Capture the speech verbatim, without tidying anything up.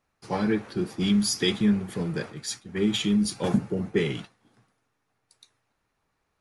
referred to themes taken from the excavations of Pompeii.